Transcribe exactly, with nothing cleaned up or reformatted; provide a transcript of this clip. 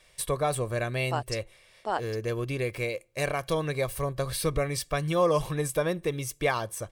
In questo caso veramente eh, devo dire che Erraton che affronta questo brano in spagnolo onestamente mi spiazza.